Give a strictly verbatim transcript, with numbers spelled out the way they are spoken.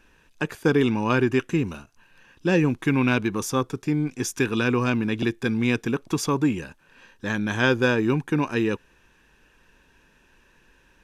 أكثر الموارد قيمة لا يمكننا ببساطة استغلالها من أجل التنمية الاقتصادية، لأن هذا يمكن أن يكون